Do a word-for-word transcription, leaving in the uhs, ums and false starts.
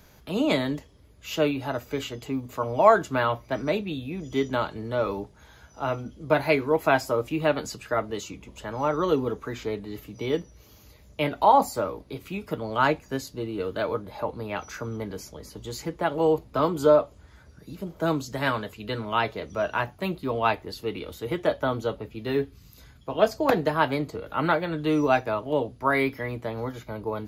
and show you how to fish a tube for largemouth that maybe you did not know. Um, but hey, real fast though, if you haven't subscribed to this YouTube channel, I really would appreciate it if you did. And also, if you could like this video, that would help me out tremendously. So just hit that little thumbs up, or even thumbs down if you didn't like it. But I think you'll like this video. So hit that thumbs up if you do. But let's go ahead and dive into it. I'm not going to do like a little break or anything. We're just going to go ahead and